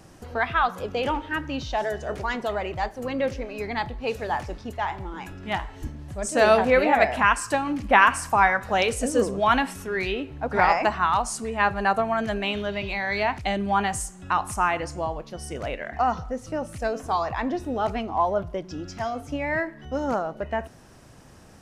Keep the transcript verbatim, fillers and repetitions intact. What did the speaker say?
For a house, if they don't have these shutters or blinds already, that's a window treatment. You're gonna have to pay for that, so keep that in mind. Yeah. What so we here, here we have a cast stone gas fireplace. This Ooh. is one of three okay. throughout the house. We have another one in the main living area and one is outside as well, which you'll see later. Oh, this feels so solid. I'm just loving all of the details here. Ugh, but that's